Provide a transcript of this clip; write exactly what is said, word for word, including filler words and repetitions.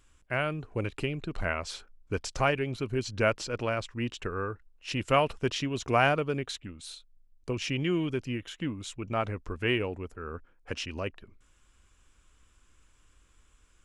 And when it came to pass that tidings of his debts at last reached her, she felt that she was glad of an excuse, though she knew that the excuse would not have prevailed with her had she liked him.